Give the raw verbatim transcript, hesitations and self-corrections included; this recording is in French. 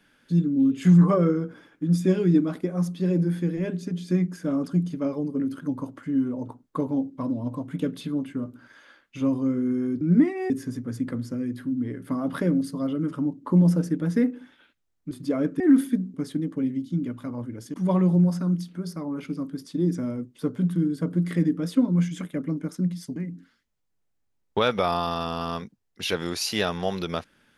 film où tu vois euh, une série où il est marqué inspiré de faits réels, tu sais, tu sais que c'est un truc qui va rendre le truc encore plus, encore, pardon, encore plus captivant, tu vois. Genre, euh, mais ça s'est passé comme ça et tout. Mais enfin, après, on saura jamais vraiment comment ça s'est passé. Je me suis dit, arrêtez le fait de passionner pour les Vikings après avoir vu la série. Pouvoir le romancer un petit peu, ça rend la chose un peu stylée. Et ça, ça peut te, ça peut te créer des passions, hein. Moi, je suis sûr qu'il y a plein de personnes qui sont. Ouais, ben, j'avais aussi un membre de ma